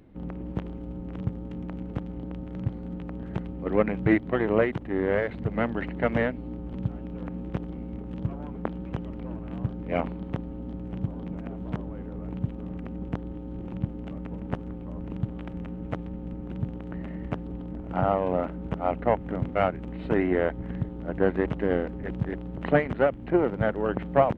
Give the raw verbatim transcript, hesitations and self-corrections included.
But wouldn't it be pretty late to ask the members to come in? How long is this going to go? An hour? Yeah. A half hour later, that's, uh, that's what we're talking about. I'll, uh, I'll talk to them about it and see, uh, uh, does it, uh, it, it cleans up two of the network's problems.